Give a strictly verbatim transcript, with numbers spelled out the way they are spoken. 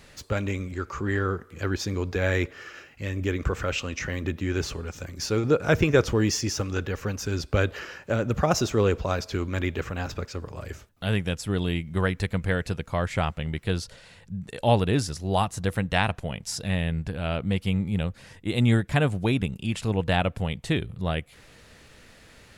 spending your career every single day and getting professionally trained to do this sort of thing. So the, I think that's where you see some of the differences, but uh, the process really applies to many different aspects of our life. I think that's really great to compare it to the car shopping, because all it is is lots of different data points and uh, making, you know, and you're kind of weighting each little data point too. Like,